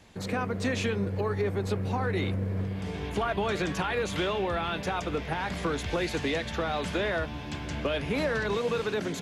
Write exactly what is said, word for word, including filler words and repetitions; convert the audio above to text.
It's competition or if it's a party. Flyboys in Titusville were on top of the pack, first place at the X Trials there. But here, a little bit of a different